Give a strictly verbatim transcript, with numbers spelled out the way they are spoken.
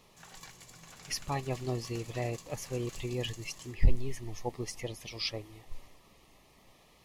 Испания вновь заявляет о своей приверженности механизму в области разоружения.